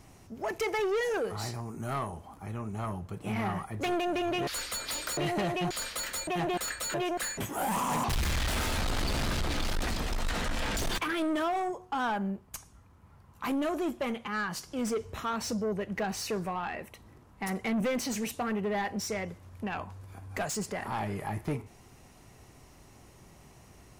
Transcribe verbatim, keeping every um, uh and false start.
What did they use? I don't know. I don't know. But yeah. you know, I ding ding ding ding ding ding ding ding ding ding. I know. Um, I know they've been asked, is it possible that Gus survived? And and Vince has responded to that and said, no, Gus is dead. I I think.